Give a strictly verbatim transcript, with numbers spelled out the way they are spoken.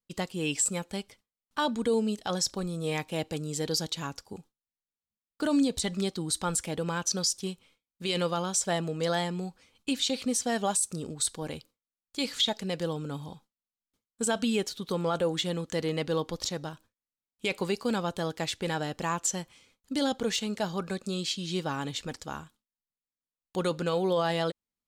I tak jejich sňatek a budou mít alespoň nějaké peníze do začátku. Kromě předmětů z panské domácnosti věnovala svému milému i všechny své vlastní úspory. Těch však nebylo mnoho. Zabíjet tuto mladou ženu tedy nebylo potřeba. Jako vykonavatelka špinavé práce byla Prošenka hodnotnější živá než mrtvá. Podobnou loajalitu